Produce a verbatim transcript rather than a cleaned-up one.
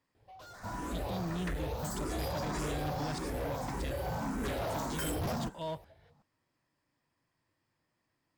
I nigdy podczas swojej kariery nie byłaś w sytuacji, gdzie, gdzie facet dziwnie patrzył, o,